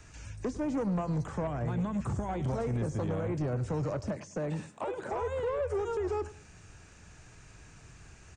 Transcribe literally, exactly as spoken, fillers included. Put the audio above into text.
This made your mum cry. My mum cried watching this video. Played this on the radio and Phil got a text saying, I'm crying watching that.